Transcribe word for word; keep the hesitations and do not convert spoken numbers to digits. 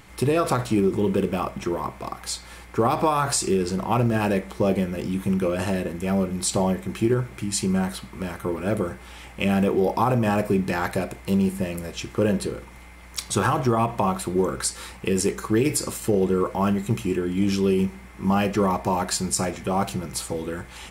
Today I'll talk to you a little bit about Dropbox. Dropbox is an automatic plugin that you can go ahead and download and install on your computer, P C, Mac, Mac or whatever, and it will automatically back up anything that you put into it. So how Dropbox works is it creates a folder on your computer, usually My Dropbox inside your Documents folder,